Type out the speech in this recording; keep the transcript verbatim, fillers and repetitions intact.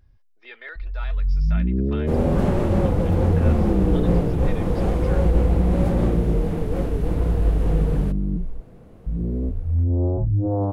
The American Dialect Society defines as unanticipated exposure.